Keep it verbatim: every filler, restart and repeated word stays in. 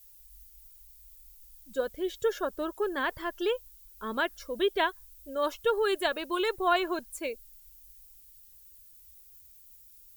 যথেষ্ট সতর্ক না থাকলে আমার ছবিটা নষ্ট হয়ে যাবে বলে ভয় হচ্ছে।